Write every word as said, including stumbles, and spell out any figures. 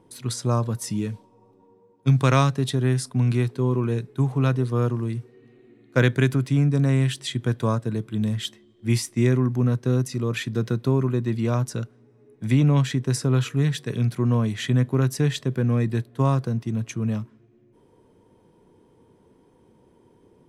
nostru, slavă ție! Împărate ceresc, mângâietorule, Duhul adevărului, care pretutindene ești și pe toate le plinești, vistierul bunătăților și dătătorule de viață, vino și te sălășluiește întru noi și ne curățește pe noi de toată întinăciunea.